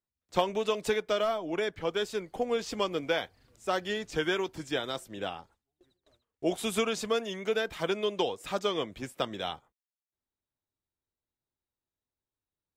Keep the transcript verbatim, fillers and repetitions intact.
정부 정책에 따라 올해 벼 대신 콩을 심었는데 싹이 제대로 트지 않았습니다. 옥수수를 심은 인근의 다른 논도 사정은 비슷합니다.